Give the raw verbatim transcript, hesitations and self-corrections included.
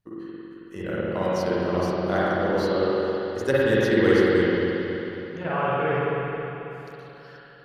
you know, answer and ask them back and also it's definitely a two-way street. Yeah, I agree.